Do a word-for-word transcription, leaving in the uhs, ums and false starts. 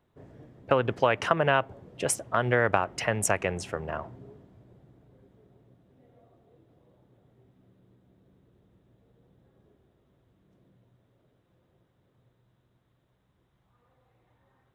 Pillar deploy coming up just under about ten seconds from now.